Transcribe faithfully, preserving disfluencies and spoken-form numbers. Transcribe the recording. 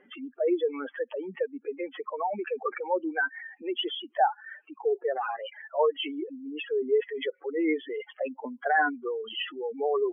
Il paese in una stretta interdipendenza economica, in qualche modo una necessità di cooperare. Oggi il ministro degli esteri giapponese sta incontrando il suo omologo